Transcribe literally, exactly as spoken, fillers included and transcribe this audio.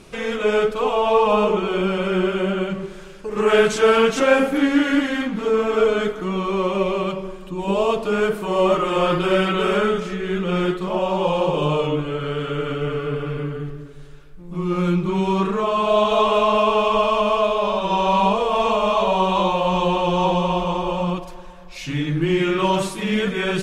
Cel ce vindecă, toate fără de legile tale. Îndurat și milostiv este